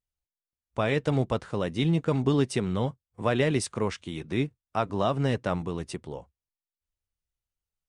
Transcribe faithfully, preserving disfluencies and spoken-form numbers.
Поэтому под холодильником было темно, валялись крошки еды, а главное, там было тепло.